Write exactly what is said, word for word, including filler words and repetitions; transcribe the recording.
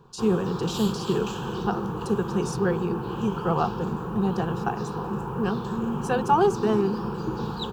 too, in addition to uh, to the place where you, you grow up and, and identify as home, you know? So it's always been